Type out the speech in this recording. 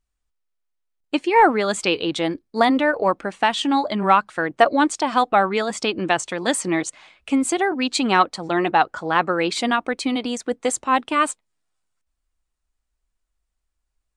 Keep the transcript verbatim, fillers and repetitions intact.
If you're a real estate agent, lender, or professional in Rockford that wants to help our real estate investor listeners, consider reaching out to learn about collaboration opportunities with this podcast.